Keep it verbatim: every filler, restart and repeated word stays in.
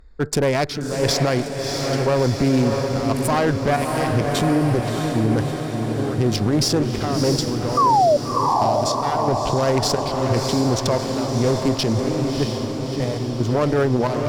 Today, actually last night, Joel Embiid uh, fired back at Hakeem the Dream for his recent comments regarding uh, the style of play. Essentially, Hakeem was talking about Jokic and and he was wondering why